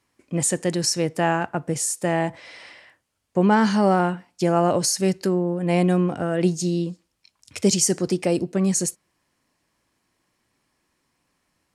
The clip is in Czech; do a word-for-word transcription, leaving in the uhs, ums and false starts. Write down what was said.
nesete do světa, abyste pomáhala, dělala osvětu nejenom lidí, kteří se potýkají úplně se